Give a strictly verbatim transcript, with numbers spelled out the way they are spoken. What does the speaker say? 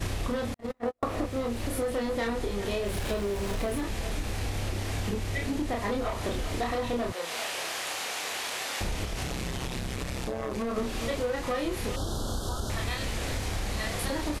كنا بنعمل اكتر، كنا بنحس مثلا انت عملت انجاز حلو وكذا انت تتعلمي اكتر، ده حاجه حلوه بجد. هو بيقول لك كويس